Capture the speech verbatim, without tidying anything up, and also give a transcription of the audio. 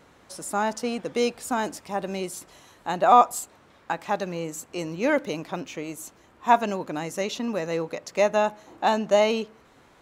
Society, the big science academies and arts academies in European countries have an organisation where they all get together and they